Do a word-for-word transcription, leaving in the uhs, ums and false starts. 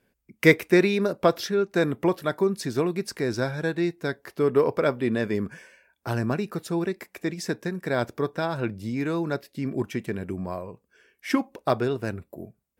Ke kterým patřil ten plot na konci zoologické zahrady, tak to doopravdy nevím, ale malý kocourek, který se tenkrát protáhl dírou, nad tím určitě nedumal. Šup a byl venku.